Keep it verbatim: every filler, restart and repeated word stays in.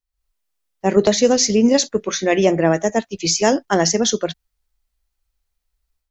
La rotació dels cilindres proporcionarien gravetat artificial en la seva superfície.